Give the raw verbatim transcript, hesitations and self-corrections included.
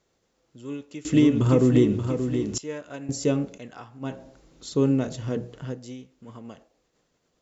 Zulkifli Baharudin, Chia Ann Siang and Ahmad Sonhaj Haji Mohamad.